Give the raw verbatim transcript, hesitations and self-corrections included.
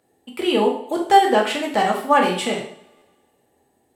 દીકરીઓ ઉત્તર દક્ષિણ તરફ વળે છે.